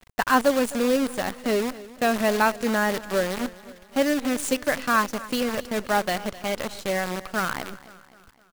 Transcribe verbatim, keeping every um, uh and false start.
The other was Louisa, who, though her love denied its room, hid in her secret heart a fear that her brother had had a share in the crime.